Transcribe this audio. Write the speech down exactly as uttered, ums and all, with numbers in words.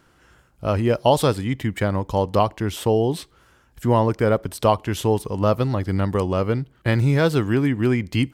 Uh, he also has a YouTube channel called Doctor Souls. If you want to look that up, it's Doctor Souls eleven, like the number eleven. And he has a really, really deep